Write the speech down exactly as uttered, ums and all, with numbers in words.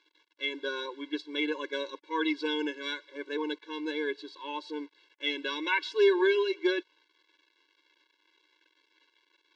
and uh, we've just made it like a, a party zone. And if they want to come there, it's just awesome. And I'm actually a really good